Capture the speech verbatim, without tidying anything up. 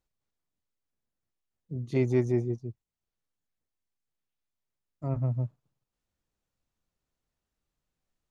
जी जी जी जी जी। हम्म हम्म हम्म।